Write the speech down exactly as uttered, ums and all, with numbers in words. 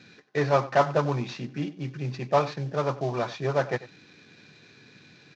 És el cap de municipi i principal centre de població d'aquest municipi.